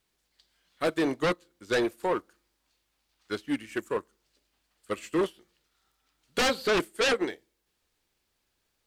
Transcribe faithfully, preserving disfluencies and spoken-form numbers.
hat denn Gott sein Volk, das jüdische Volk, verstoßen? Das sei ferne